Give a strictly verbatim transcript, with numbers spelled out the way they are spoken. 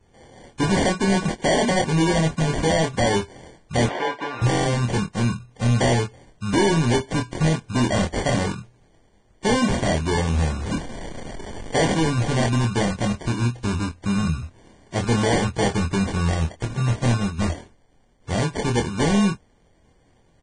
If you're something to say about the U S themselves by, by shaking hands and, and, and by doing what to tempt the outside, don't have your own hands. Everyone cannot be done from to eat a routine of the more important things in life, but in the form of this, right? So that when